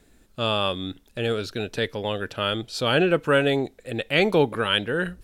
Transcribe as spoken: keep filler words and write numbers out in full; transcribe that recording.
Um, and it was going to take a longer time. So I ended up renting an angle grinder